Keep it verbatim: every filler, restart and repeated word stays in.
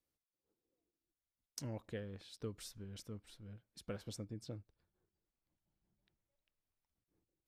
Ok, estou a perceber, estou a perceber. Isso parece bastante interessante.